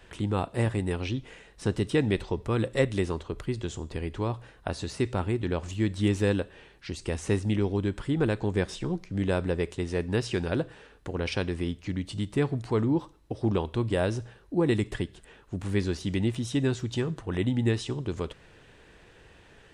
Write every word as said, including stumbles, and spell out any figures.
Climat, air, énergie, Saint-Étienne Métropole aide les entreprises de son territoire à se séparer de leurs vieux diesel. Jusqu'à seize mille euros de prime à la conversion, cumulable avec les aides nationales, pour l'achat de véhicules utilitaires ou poids lourds, roulant au gaz ou à l'électrique. Vous pouvez aussi bénéficier d'un soutien pour l'élimination de votre